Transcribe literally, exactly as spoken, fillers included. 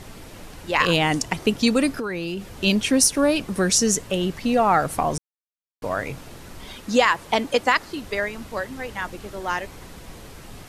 Yeah. And I think you would agree, interest rate versus A P R falls in the category. Yes, and it's actually very important right now because a lot of